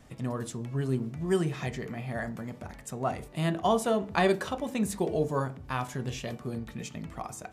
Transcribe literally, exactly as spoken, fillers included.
in order to really, really hydrate my hair and bring it back to life. And also, I have a couple things to go over after the shampoo and conditioning process.